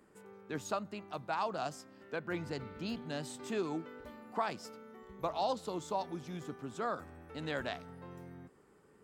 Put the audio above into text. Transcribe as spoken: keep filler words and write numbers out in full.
There's something about us that brings a deepness to Christ. But also salt was used to preserve in their day.